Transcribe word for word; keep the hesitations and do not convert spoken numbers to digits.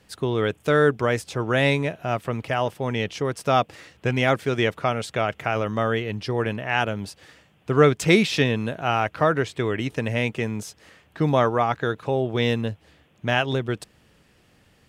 Schooler at third, Bryce Terang uh, from California at shortstop. Then the outfield, you have Connor Scott, Kyler Murray, and Jordan Adams. The rotation, uh, Carter Stewart, Ethan Hankins, Kumar Rocker, Cole Winn, Matt Liberatore.